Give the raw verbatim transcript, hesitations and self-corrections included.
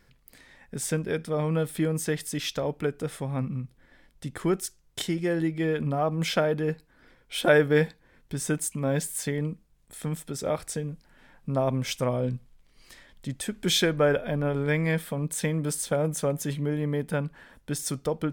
Es sind etwa hundertvierundsechzig Staubblätter vorhanden. Die kurzkegelige Narbenscheibe Scheibe besitzt meist zehn, fünf bis achtzehn Narbenstrahlen. Die typische bei einer Länge von zehn bis zweiundzwanzig Millimeter bis zu doppelt